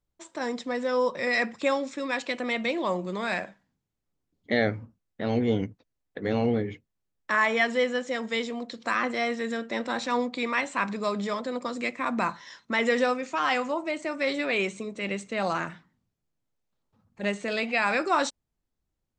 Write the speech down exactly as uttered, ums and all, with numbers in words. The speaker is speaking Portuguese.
Bastante, mas eu, é é porque é um filme, acho que é, também é bem longo, não é? É, é longuinho. É bem longo mesmo. Aí, às vezes, assim, eu vejo muito tarde, aí, às vezes eu tento achar um que é mais rápido, igual o de ontem eu não consegui acabar. Mas eu já ouvi falar, eu vou ver se eu vejo esse, Interestelar. Parece ser legal. Eu gosto.